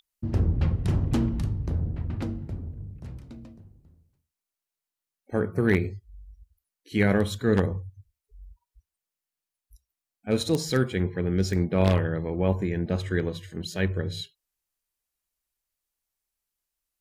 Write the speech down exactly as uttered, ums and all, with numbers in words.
Part three. Chiaroscuro. I was still searching for the missing daughter of a wealthy industrialist from Cyprus.